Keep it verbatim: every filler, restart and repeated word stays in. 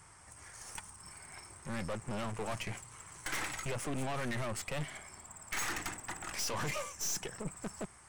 Alright, bud, I don't have to watch you. You got food and water in your house, okay? Sorry, scared him.